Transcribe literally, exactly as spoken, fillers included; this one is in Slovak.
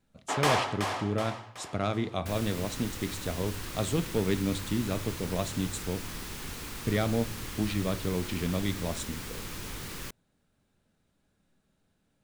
Celá štruktúra správy a hlavne vlastníckych vzťahov a zodpovednosti za toto vlastníctvo priamo užívateľov, čiže nových vlastníkov.